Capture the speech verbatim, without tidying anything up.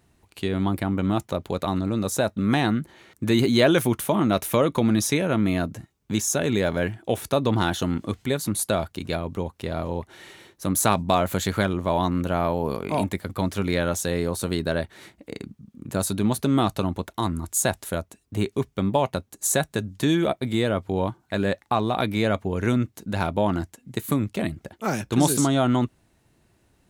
och man kan bemöta på ett annorlunda sätt. Men det gäller fortfarande att för att kommunicera med vissa elever, ofta de här som upplevs som stökiga och bråkiga och som sabbar för sig själva och andra och ja. inte kan kontrollera sig och så vidare. Alltså du måste möta dem på ett annat sätt, för att det är uppenbart att sättet du agerar på, eller alla agerar på runt det här barnet, det funkar inte. Nej, Då precis. måste man göra någon